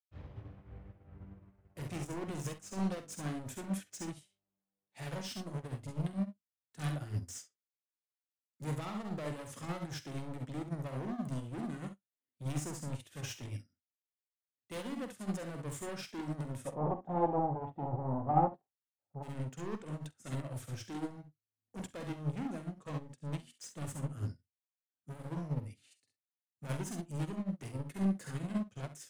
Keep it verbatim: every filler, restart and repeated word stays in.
Episode sechshundertzweiundfünfzig Herrschen oder Dienen, Teil eins. Wir waren bei der Frage stehen geblieben, warum die Jünger Jesus nicht verstehen. Der redet von seiner bevorstehenden Verurteilung durch den Hohen Rat, seinen Tod und seine Auferstehung, und bei den Jüngern kommt nichts davon an. Warum nicht? Weil es in ihrem Denken keinen Platz